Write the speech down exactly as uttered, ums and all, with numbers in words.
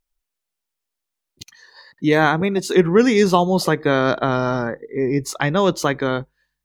Yeah, I mean, it's it really is almost like a uh it's I know it's like a